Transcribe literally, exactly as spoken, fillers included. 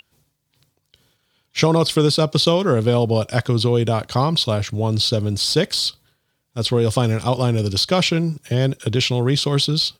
Show notes for this episode are available at echozoe.com slash 176. That's where you'll find an outline of the discussion and additional resources.